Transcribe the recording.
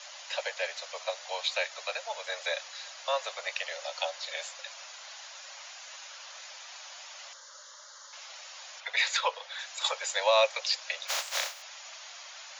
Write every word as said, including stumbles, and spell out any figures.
食べたりちょっと観光したりとかでも全然満足できるような感じですね。そう、そうですね、わーっと散っていきますね。